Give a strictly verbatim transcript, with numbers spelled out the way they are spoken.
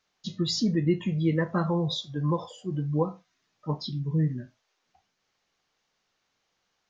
Il est aussi possible d'étudier l'apparence de morceaux de bois quand ils brûlent.